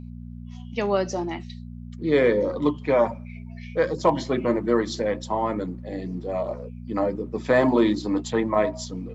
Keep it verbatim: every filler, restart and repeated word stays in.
your words on it. Yeah, look, uh, it's obviously been a very sad time, and, and uh, you know, the, the families and the teammates and the